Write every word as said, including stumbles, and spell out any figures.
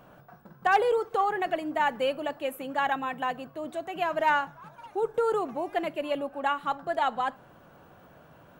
ತಳಿರು ತೋರಣಗಳಿಂದ ದೇಗುಲಕ್ಕೆ ಸಿಂಗಾರ ಮಾಡಲಾಗಿತ್ತು. ಜೊತೆಗೆ ಅವರ ಹುಟ್ಟೂರು ಬೂಕನಕೆರೆಯಲ್ಲೂ ಕೂಡ ಹಬ್ಬದ